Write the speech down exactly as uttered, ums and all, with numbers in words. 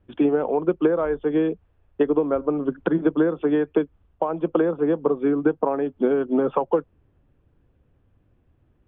team ਹੈ ਉਹਨਾਂ ਦੇ ਪਲੇਅਰ ਆਏ ਸੀਗੇ, ਇੱਕ ਦੋ ਮੈਲਬਨ ਵਿਕਟਰੀ ਦੇ ਪਲੇਅਰ ਸੀਗੇ ਤੇ ਪੰਜ ਪਲੇਅਰ ਸੀਗੇ ਬ੍ਰਾਜ਼ੀਲ ਦੇ ਪੁਰਾਣੇ ਸੌਕਰ